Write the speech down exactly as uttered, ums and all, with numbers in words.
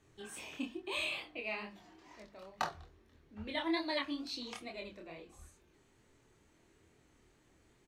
Easy. Teka, ito. Bumili ako ng malaking cheese na ganito, guys.